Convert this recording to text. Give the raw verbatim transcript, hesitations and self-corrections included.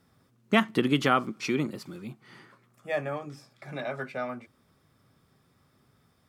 Yeah, did a good job shooting this movie. Yeah, no one's gonna ever challenge.